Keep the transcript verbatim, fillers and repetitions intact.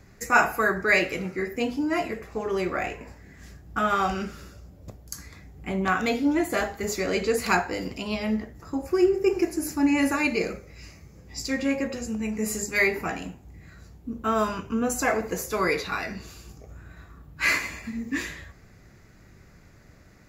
spot for a break. And if you're thinking that, you're totally right. Um, I'm not making this up. This really just happened. And hopefully you think it's as funny as I do. Mister Jacob doesn't think this is very funny. Um, I'm gonna start with the story time.